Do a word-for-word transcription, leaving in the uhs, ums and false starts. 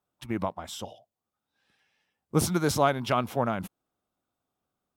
to me about my soul. Listen to this line in John four nine.